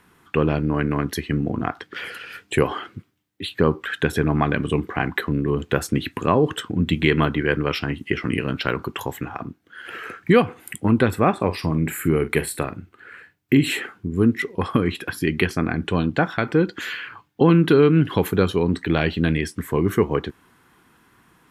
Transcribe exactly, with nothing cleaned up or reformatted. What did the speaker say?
Dollar neunundneunzig im Monat. Tja, ich glaube, dass der normale Amazon Prime-Kunde das nicht braucht und die Gamer, die werden wahrscheinlich eh schon ihre Entscheidung getroffen haben. Ja, und das war's auch schon für gestern. Ich wünsche euch, dass ihr gestern einen tollen Tag hattet und ähm, hoffe, dass wir uns gleich in der nächsten Folge für heute